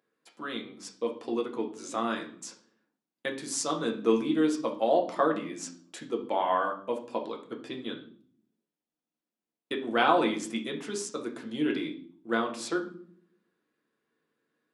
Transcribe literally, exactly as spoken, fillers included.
springs of political designs, and to summon the leaders of all parties to the bar of public opinion. It rallies the interests of the community round certain